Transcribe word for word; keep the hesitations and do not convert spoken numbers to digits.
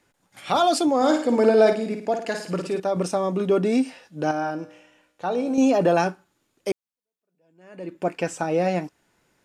Halo semua, kembali lagi di podcast Bercerita Bersama Beli Dodi. Dan kali ini adalah episode perdana dari podcast saya yang